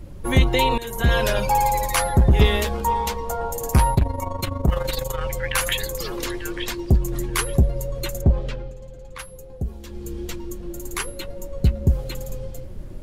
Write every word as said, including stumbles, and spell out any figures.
Everything designer, yeah.